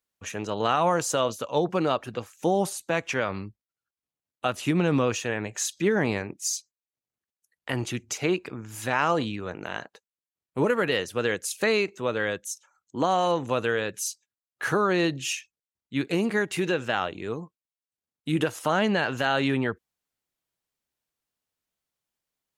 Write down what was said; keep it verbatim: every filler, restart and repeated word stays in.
emotions, allow ourselves to open up to the full spectrum of human emotion and experience, and to take value in that, whatever it is, whether it's faith, whether it's love, whether it's courage, you anchor to the value, you define that value in your